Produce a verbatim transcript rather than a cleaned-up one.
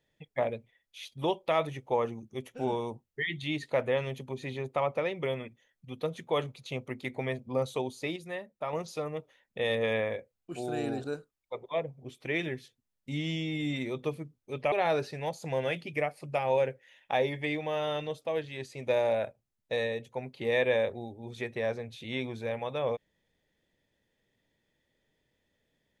Cara, lotado de código. Eu, tipo, eu perdi esse caderno, tipo, você já tava até lembrando do tanto de código que tinha, porque come... lançou o seis, né? Tá lançando é, Os trailers, o né? agora, os trailers. E eu tô, fi- eu tava parado, assim, nossa, mano, olha que gráfico da hora. Aí veio uma nostalgia, assim, da, é, de como que era o- os G T As antigos, era mó da hora.